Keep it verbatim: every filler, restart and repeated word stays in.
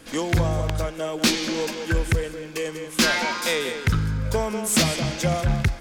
You walk and a wheel up your friend them fat. Hey, come Sanja,